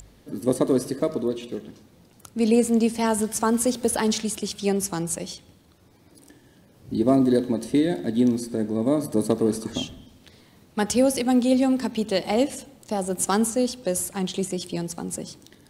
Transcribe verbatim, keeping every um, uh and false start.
С двадцатого стиха по двадцать четвёртый. Wir lesen die Verse zwanzig bis einschließlich vierundzwanzig. Евангелие от Матфея, одиннадцатая глава, с двадцатого стиха. Matthäus Evangelium, Kapitel elf, Verse zwanzig bis einschließlich vierundzwanzig.